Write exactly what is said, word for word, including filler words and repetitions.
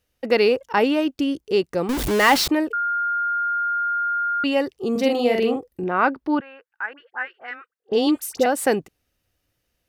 नगरे ऐ ऐ टी एकं national industrial इंजिनियरिंग्, Nagpure I I am, AIIMS च सन्ति।